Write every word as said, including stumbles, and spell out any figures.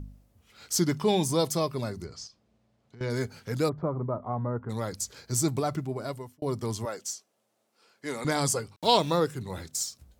See, the coons love talking like this. Yeah, they, they love talking about our American rights, as if black people were ever afforded those rights. You know, now it's like, oh, American rights.